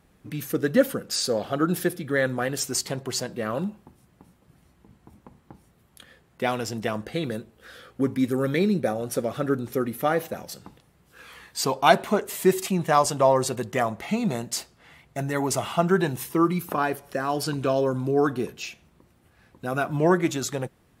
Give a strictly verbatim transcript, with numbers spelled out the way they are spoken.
be for the difference. So one hundred fifty grand minus this ten percent down, down as in down payment, would be the remaining balance of one hundred thirty-five thousand dollars. So I put fifteen thousand dollars of the down payment, and there was a one hundred thirty-five thousand dollar mortgage. Now that mortgage is going to